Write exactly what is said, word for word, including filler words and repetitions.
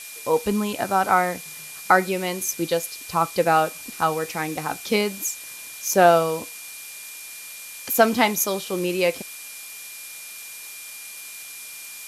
openly about our arguments. We just talked about how we're trying to have kids. So sometimes social media can